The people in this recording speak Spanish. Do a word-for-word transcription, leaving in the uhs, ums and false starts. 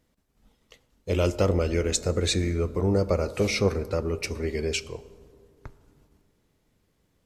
El altar mayor está presidido por un aparatoso retablo churrigueresco.